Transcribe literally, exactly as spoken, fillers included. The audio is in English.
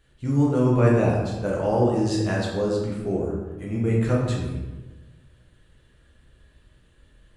You will know by that that all is as was before, and you may come to me.